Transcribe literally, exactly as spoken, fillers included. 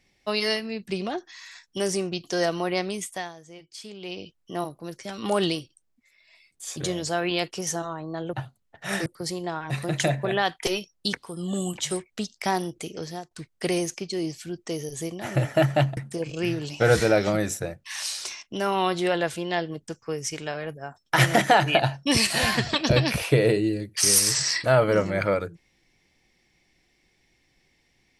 novio de mi prima nos invitó de amor y amistad a hacer chile, no, ¿cómo es que se llama? Mole. Y yo no Sí. sabía que esa vaina lo cocinaban con chocolate y con mucho picante. O sea, ¿tú crees que yo disfruté esa cena? No, terrible. Pero te la comiste. No, yo a la final me tocó decir la verdad, que no podía. Ok, ok. No, pero mejor.